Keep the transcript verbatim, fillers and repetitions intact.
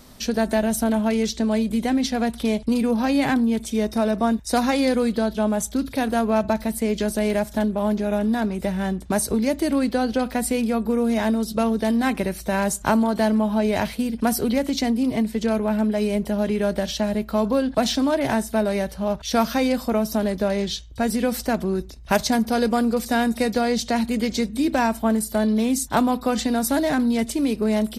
شده در رسانه‌های اجتماعی دیده می شود که نیروهای امنیتی طالبان ساحه رویداد را مسدود کرده و به کسی اجازه رفتن به آنجا را نمی دهند. مسئولیت رویداد را کسی یا گروه هنوز به عهده نگرفته است، اما در ماه‌های اخیر مسئولیت چندین انفجار و حمله انتحاری را در شهر کابل و شماری از ولایت‌ها شاخه خراسان داعش پذیرفته بود. هرچند طالبان گفتند که داعش تهدید جدی به افغانستان نیست، اما کارشناسان امنیتی می گویند که